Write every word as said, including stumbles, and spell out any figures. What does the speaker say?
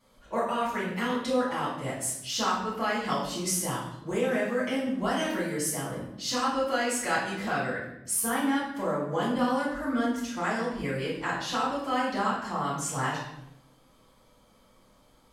or offering outdoor outfits, Shopify helps you sell. Wherever and whatever you're selling, Shopify's got you covered. Sign up for a one dollar per month trial period at shopify dot com slash